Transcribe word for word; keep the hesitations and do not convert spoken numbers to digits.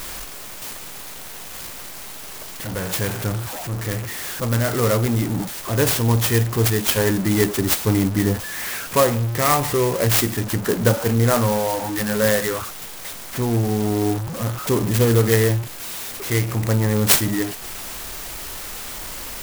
Vabbè, certo, ok. Va bene, allora, quindi adesso mo cerco se c'è il biglietto disponibile. Poi in caso, eh sì, perché per- da per Milano viene l'aereo. Tu, eh, tu di solito che, che compagnia mi consigli?